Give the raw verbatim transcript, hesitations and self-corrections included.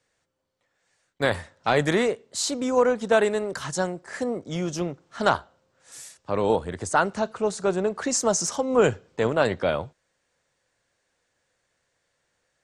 네, 아이들이 십이월을 기다리는 가장 큰 이유 중 하나, 바로 이렇게 산타클로스가 주는 크리스마스 선물 때문 아닐까요?